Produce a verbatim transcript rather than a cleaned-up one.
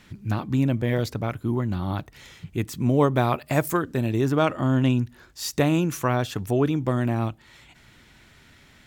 not being embarrassed about who we're not. It's more about effort than it is about earning, staying fresh, avoiding burnout.